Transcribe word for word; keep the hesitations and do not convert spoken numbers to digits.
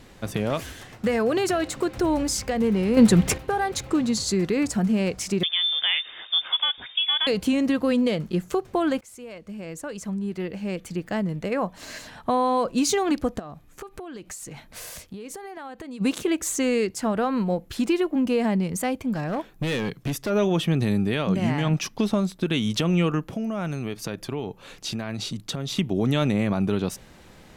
안녕하세요. 네, 오늘 저희 축구통 시간에는 좀 특별한 축구 뉴스를 전해드리려 뒤흔들고 있는 이 풋볼릭스에 대해서 이 정리를 해드릴까 하는데요. 어, 이준영 리포터, 풋볼릭스 예전에 나왔던 이 위키릭스처럼 뭐 비리를 공개하는 사이트인가요? 네, 비슷하다고 보시면 되는데요. 네. 유명 축구 선수들의 이적료를 폭로하는 웹사이트로 지난 이천십오 년에 만들어졌습니다.